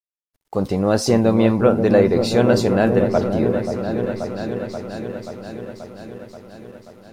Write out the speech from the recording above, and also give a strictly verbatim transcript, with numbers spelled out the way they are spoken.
Continúa siendo miembro de la Dirección Nacional del partido.